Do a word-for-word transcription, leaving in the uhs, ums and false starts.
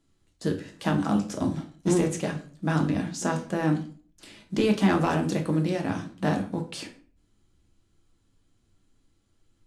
typ kan allt om estetiska mm. behandlingar. Så att eh, det kan jag varmt rekommendera där. Och